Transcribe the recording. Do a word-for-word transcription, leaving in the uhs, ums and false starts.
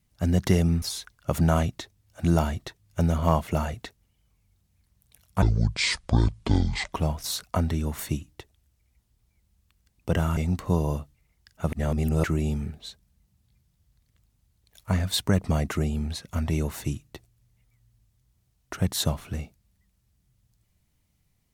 and the dims of night and light and the half-light. I would spread those cloths under your feet. But I, being poor, have now no dreams. I have spread my dreams under your feet. Tread softly.